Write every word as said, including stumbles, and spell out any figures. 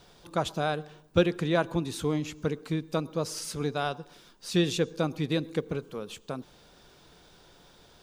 cá estar para criar condições para que, tanto, a acessibilidade seja, portanto, idêntica para todos. Portanto,